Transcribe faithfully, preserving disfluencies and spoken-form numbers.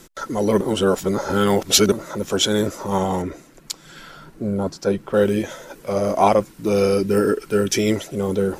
a little bit was rough in the, you know, in the first inning. Um, not to take credit uh, out of the their their team, you know, they're